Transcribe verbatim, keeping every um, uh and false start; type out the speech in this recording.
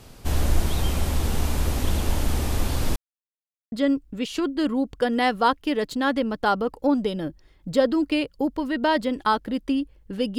जन विशुद्ध रूप कन्नै वाक्य रचना दे मताबक होंदे न, जदूं के उपविभाजन आकृति विज्ञान